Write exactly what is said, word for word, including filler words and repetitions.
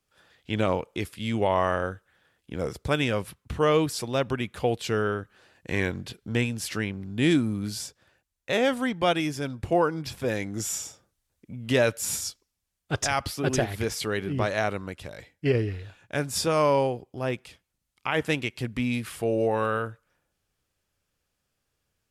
You know, if you are, you know, there's plenty of pro celebrity culture and mainstream news. Everybody's important things gets Atta- absolutely attack. eviscerated yeah. by Adam McKay. Yeah, yeah, yeah. And so, like, I think it could be for